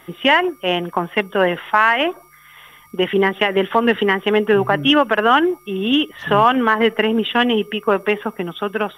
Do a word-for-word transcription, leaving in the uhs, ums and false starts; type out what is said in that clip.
en concepto de F A E, de financia, del Fondo de Financiamiento Educativo, uh-huh. perdón, y son sí. más de tres millones y pico de pesos que nosotros